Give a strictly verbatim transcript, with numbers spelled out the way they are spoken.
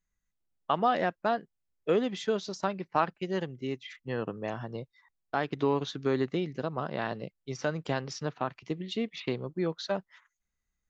Ama ya ben öyle bir şey olsa sanki fark ederim diye düşünüyorum ya. Hani belki doğrusu böyle değildir ama yani insanın kendisine fark edebileceği bir şey mi bu, yoksa